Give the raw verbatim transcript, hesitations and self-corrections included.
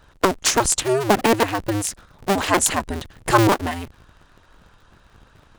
I'll trust her whatever happens, or has happened, come what may.